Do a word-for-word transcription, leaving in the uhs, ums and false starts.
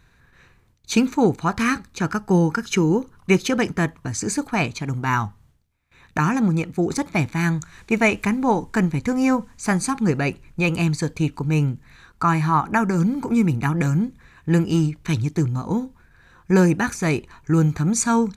Chính phủ phó thác cho các cô, các chú việc chữa bệnh tật và giữ sức khỏe cho đồng bào. Đó là một nhiệm vụ rất vẻ vang, vì vậy cán bộ cần phải thương yêu, săn sóc người bệnh như anh em ruột thịt của mình, coi họ đau đớn cũng như mình đau đớn, lương y phải như từ mẫu. Lời Bác dạy luôn thấm sâu